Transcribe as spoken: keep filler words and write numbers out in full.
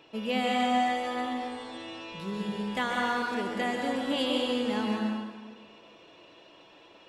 गीतामृतदुहे नमः।